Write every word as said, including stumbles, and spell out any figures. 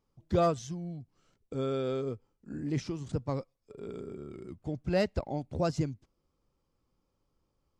au cas où euh, les choses ne seraient pas euh, complètes, en troisième